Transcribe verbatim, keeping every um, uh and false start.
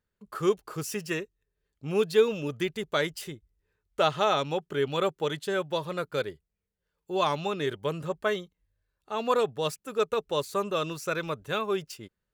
ଖୁବ୍ ଖୁସି ଯେ ମୁଁ ଯେଉଁ ମୁଦିଟି ପାଇଛି, ତାହା ଆମ ପ୍ରେମର ପରିଚୟ ବହନ କରେ ଓ ଆମ ନିର୍ବନ୍ଧ ପାଇଁ ଆମର ବସ୍ତୁଗତ ପସନ୍ଦ ଅନୁସାରେ ମଧ୍ୟ ହୋଇଛି